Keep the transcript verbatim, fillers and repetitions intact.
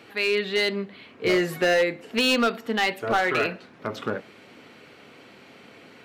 Phasian is the theme of tonight's That's party. Correct. That's correct.